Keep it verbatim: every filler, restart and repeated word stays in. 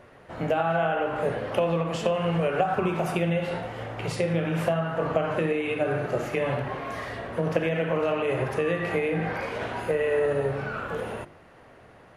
dar a los, todo lo que son las publicaciones que se realizan por parte de la Diputación. Me gustaría recordarles a ustedes que eh,